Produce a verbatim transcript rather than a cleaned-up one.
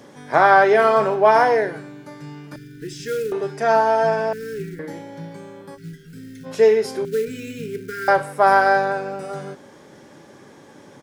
high on a wire. They sure look tired, chased away by fire.